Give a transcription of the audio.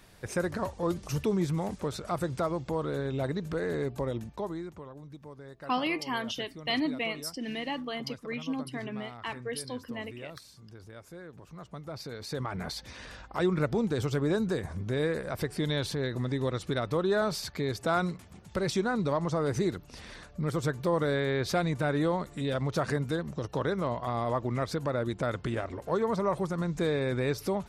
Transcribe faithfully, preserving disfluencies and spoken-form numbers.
cerca o incluso tú mismo, pues afectado por eh, la gripe, por el COVID, por algún tipo de Collier Township then advanced to the Mid-Atlantic Regional Tournament at Bristol, Connecticut. Desde hace pues unas cuantas eh, semanas. Hay un repunte, eso es evidente, de afecciones, eh, como digo, respiratorias que están presionando, vamos a decir, nuestro sector eh, sanitario y a mucha gente pues corriendo a vacunarse para evitar pillarlo. Hoy vamos a hablar justamente de esto